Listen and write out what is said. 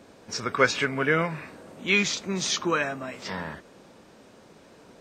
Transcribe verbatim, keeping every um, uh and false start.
Answer the question, will you? Euston Square, mate. Mm.